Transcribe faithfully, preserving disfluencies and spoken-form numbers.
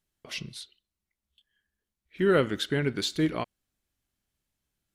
options. Here I've expanded the state options